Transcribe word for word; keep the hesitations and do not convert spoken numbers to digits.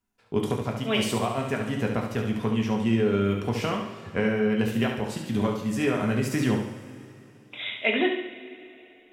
Autre pratique oui. qui sera interdite à partir du premier janvier euh, prochain, euh, la filière porcine qui devra utiliser un anesthésiant. Exactement.